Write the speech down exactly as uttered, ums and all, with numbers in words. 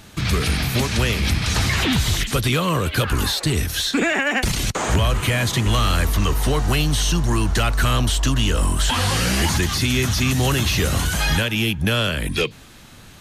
Fort Wayne. But they are a couple of stiffs. Broadcasting live from the Fort Wayne Subaru dot com studios. It's the T N T Morning Show, ninety-eight point nine. The